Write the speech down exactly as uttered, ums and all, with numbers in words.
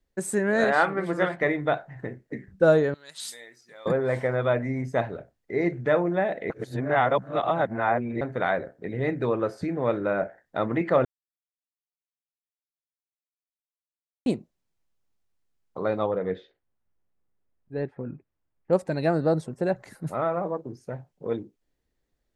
بس يا ماشي عم مش المسامح مشكلة. كريم بقى. طيب ماشي. ماشي، اقول لك انا بقى دي سهله. ايه الدوله اللي بنعرف نقها بنعلم في العالم؟ الهند ولا الصين ولا امريكا ولا؟ مين؟ الله ينور يا باشا. زي الفل. شفت انا جامد بقى، مش قلت لك؟ اه لا برضه مش سهل، قول لي.